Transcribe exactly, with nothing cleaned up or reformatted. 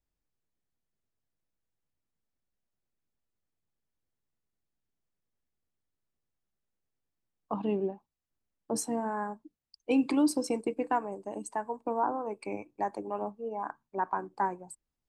Horrible. O sea, incluso científicamente está comprobado de que la tecnología, las pantallas,